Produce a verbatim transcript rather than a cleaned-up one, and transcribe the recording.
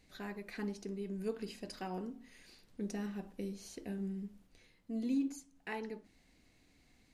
Frage, kann ich dem Leben wirklich vertrauen? Und da habe ich ähm, ein Lied eingebaut.